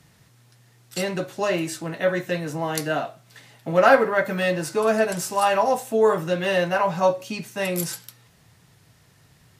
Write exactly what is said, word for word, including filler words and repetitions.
into place when everything is lined up. And what I would recommend is go ahead and slide all four of them in. That'll help keep things